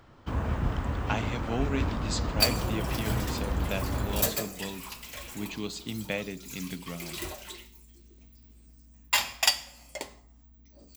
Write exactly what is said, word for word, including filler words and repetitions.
I have already described the appearance of that colossal bulb which was embedded in the ground.